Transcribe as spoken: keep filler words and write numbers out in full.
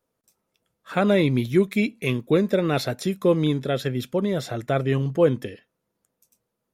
Hana y Miyuki encuentran a Sachiko mientras se dispone a saltar de un puente.